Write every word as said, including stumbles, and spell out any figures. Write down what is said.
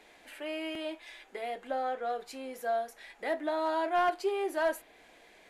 free. The blood of Jesus, the blood of Jesus.